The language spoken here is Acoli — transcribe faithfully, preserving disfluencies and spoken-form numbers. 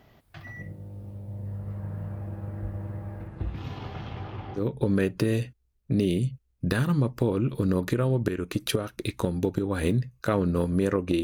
Omedde ni dano mapol onongo giromo bedo ki cwak i kom Bobi Wine ka onongo mitogi